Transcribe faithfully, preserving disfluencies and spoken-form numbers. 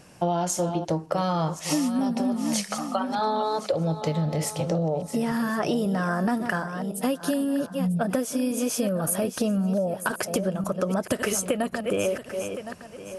川遊びとか、まあ、どっちかかなと思ってるんですけど。いやー、いいな。なんか最近、私自身は最近もうアクティブなこと全くしてなくて